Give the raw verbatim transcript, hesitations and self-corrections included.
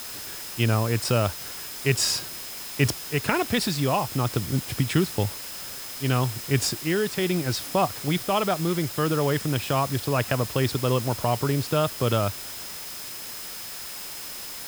You know, it's uh, it's it's it kind of pisses you off, not to to be truthful. You know, it's irritating as fuck. We've thought about moving further away from the shop just to like have a place with a little bit more property and stuff, but uh,